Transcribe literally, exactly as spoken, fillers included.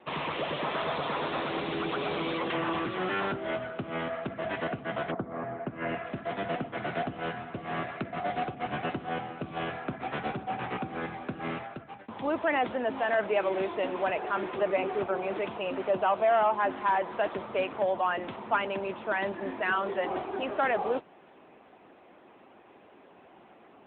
Blueprint has been the center of the evolution when it comes to the Vancouver music scene because Alvaro has had such a stakehold on finding new trends and sounds, and he started Blueprint